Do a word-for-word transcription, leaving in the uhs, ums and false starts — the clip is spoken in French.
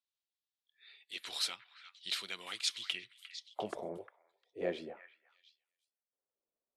Et pour ça, il faut d'abord expliquer, comprendre et agir.